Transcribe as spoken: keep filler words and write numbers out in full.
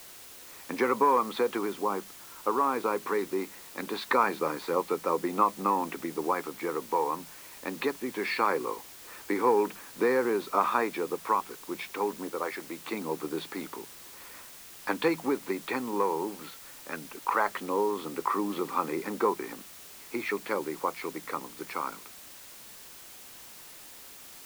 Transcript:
And Jeroboam said to his wife, Arise, I pray thee, and disguise thyself, that thou be not known to be the wife of Jeroboam, and get thee to Shiloh. Behold, there is Ahijah the prophet, which told me that I should be king over this people. And take with thee ten loaves, and cracknels, and a cruse of honey, and go to him. He shall tell thee what shall become of the child.